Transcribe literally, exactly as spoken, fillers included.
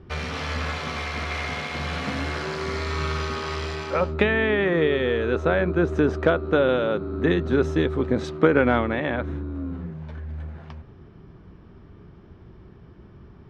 Okay, the scientist has cut the ditch. Let's see if we can split it now in half.